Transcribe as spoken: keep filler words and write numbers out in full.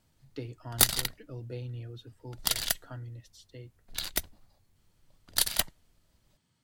They answered, Albania was a full-fledged communist state.